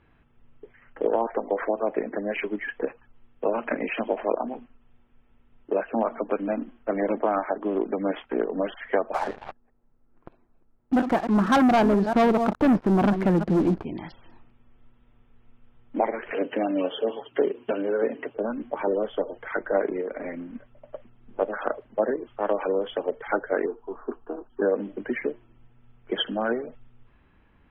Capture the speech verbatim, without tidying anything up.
toddobaatan qofood hadda inta meesha ku jirta labaatan iyo shan qofood ama laakiin waa ka badnaan dhalinyaro badan xargooda u dhamaystay oo meesha ka baxay marka ma hal mar la soo wada qabtay mise marar kala duwan intiinaas marar kala duwan la soo qabtay dhalinyarada inta badan waxaa laga soo qabtay xagga iyo badaha bari qaar waxaa laga soo qabtay xagga iyo koonfurta sida Muqdisho Kismaayo